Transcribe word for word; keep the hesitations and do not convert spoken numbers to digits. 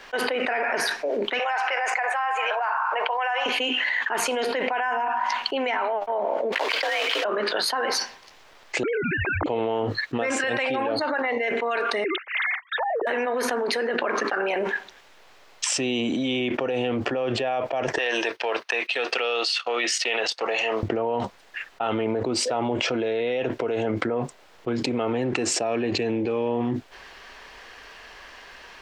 Estoy tra- tengo las piernas cansadas y digo, va, me pongo la bici, así no estoy parada y me hago un poquito de kilómetros, ¿sabes? Como más me entretengo tranquilo. Mucho con el deporte. A mí me gusta mucho el deporte también. Sí, y por ejemplo, ya aparte del deporte, ¿qué otros hobbies tienes? Por ejemplo, a mí me gusta mucho leer, por ejemplo, últimamente he estado leyendo